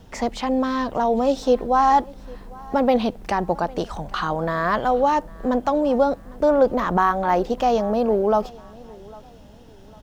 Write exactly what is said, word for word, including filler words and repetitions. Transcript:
exception มากเราไม่คิดว่ามันเป็นเหตุการณ์ปกติของเขานะเราว่ามันต้องมีเบื้องตื้นลึกหนาบางอะไรที่แกยังไม่รู้เรา